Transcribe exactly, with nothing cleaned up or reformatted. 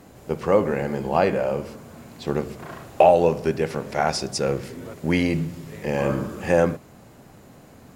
the program in light of sort of all of the different facets of weed and hemp.